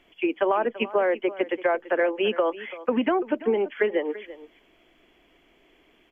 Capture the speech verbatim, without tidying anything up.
streets. A lot of people are addicted to drugs that are legal, but we don't put them in prison.